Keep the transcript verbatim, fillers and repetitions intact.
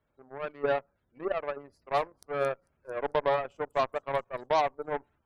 الموالية للرئيس ترامب. ربما الشرطة اعتقلت البعض منهم